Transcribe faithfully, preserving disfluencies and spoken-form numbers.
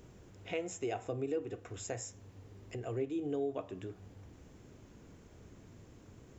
Hence, they are familiar with the process and already know what to do.